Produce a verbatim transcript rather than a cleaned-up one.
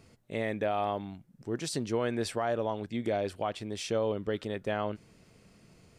And um, we're just enjoying this ride along with you guys, watching this show and breaking it down.